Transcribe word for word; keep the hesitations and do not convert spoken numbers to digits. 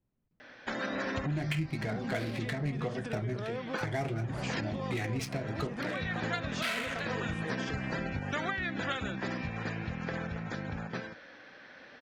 Una crítica calificaba incorrectamente a Garland como pianista de cóctel.